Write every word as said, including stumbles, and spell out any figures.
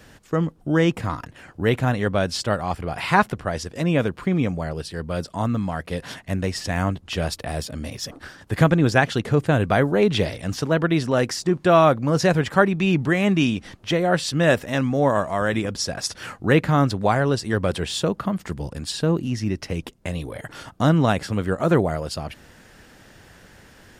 from Raycon. Raycon earbuds start off at about half the price of any other premium wireless earbuds on the market, and they sound just as amazing. The company was actually co-founded by Ray J, and celebrities like Snoop Dogg, Melissa Etheridge, Cardi B, Brandy, J R. Smith, and more are already obsessed. Raycon's wireless earbuds are so comfortable and so easy to take anywhere, unlike some of your other wireless options.